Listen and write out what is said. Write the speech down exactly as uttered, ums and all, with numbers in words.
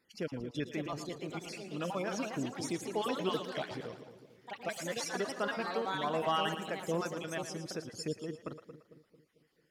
že ty vlastně mnoho jazyků, ty jsi v polyglotka, že jo? Tak než se dostaneme k tomu malování, tak tohle budeme asi muset vysvětlit,